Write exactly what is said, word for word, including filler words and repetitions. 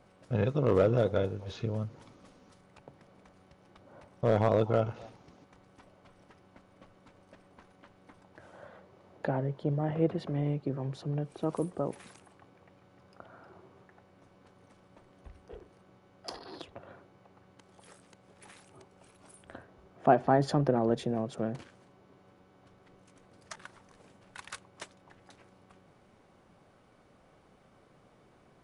Any of them are red, that guy, did you see one? Or a holograph? Gotta keep my haters, man, give them something to talk about. If I find something, I'll let you know, Twin.